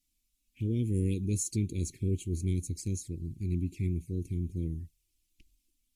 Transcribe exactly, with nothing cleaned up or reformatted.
However, this stint as coach was not successful, and he became a full-time player.